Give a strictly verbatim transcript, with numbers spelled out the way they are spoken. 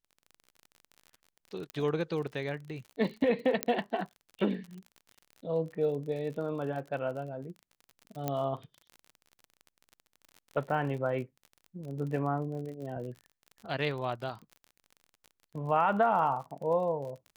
तो जोड़ के तोड़ते क्या हड्डी? ओके ओके, ये तो मैं मजाक कर रहा था खाली। आ, पता नहीं भाई, मैं तो दिमाग में भी नहीं आ रही। अरे वादा। वादा। ओ,